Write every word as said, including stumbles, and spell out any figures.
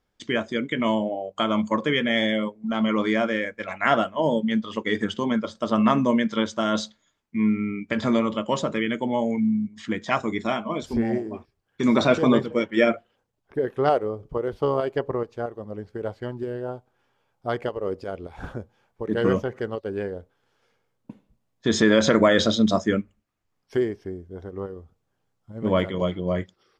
inspiración que no, que a lo mejor te viene una melodía de, de la nada, ¿no? Mientras lo que dices tú, mientras estás andando, mientras estás mmm, pensando en otra cosa, te viene como un flechazo quizá, ¿no? Es Sí, como que nunca sabes sí, cuándo te le- puede pillar. que claro, por eso hay que aprovechar, cuando la inspiración llega, hay que aprovecharla, Sí, porque hay chulo. veces que no te llega. Sí, sí, debe ser guay esa sensación. Sí, sí, desde luego. A mí Qué me guay, qué encanta. guay, qué guay.